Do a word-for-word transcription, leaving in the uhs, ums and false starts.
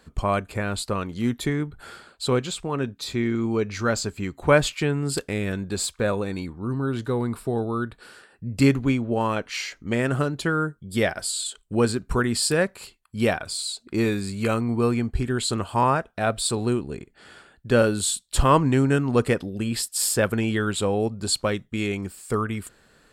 podcast on YouTube. So I just wanted to address a few questions and dispel any rumors going forward. Did we watch Manhunter? Yes. Was it pretty sick? Yes. Is young William Petersen hot? Absolutely. Does Tom Noonan look at least seventy years old despite being thirty?